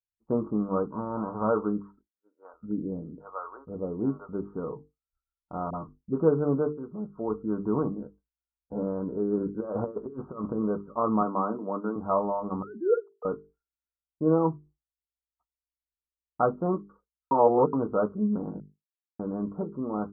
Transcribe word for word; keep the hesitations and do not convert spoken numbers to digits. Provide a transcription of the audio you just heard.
thinking like, man, have I reached the end? Have I reached, have I reached the show? Uh, because, I mean, this is my fourth year doing it. And it is, it is something that's on my mind, wondering how long I'm going to do it. But, you know, I think as long as I can manage, and then taking lessons